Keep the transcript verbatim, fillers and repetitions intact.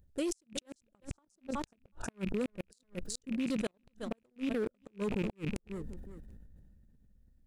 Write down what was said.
They suggested a possible type of hieroglyphic service to be developed by the leader of the local group.